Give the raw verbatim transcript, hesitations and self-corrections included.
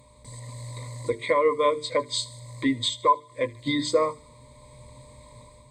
The caravans had been stopped at Giza.